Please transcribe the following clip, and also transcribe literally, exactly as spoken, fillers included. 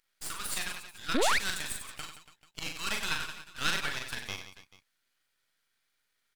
సమస్యను లక్ష్యంగా చేసుకుంటూ ఈ కోరికలను దారి పట్టించండి.